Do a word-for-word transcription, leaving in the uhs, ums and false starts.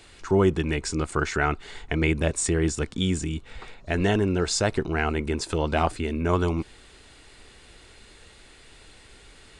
destroyed the Knicks in the first round and made that series look easy. And then in their second round against Philadelphia, no one